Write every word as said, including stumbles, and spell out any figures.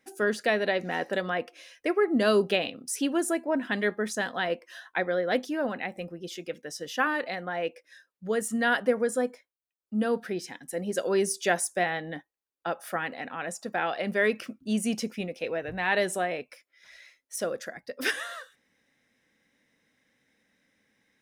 first guy that I've met that I'm like, there were no games. He was like one hundred percent like, I really like you. I want, I think we should give this a shot. And like, was not, there was like no pretense. And he's always just been upfront and honest about, and very easy to communicate with. And that is like so attractive.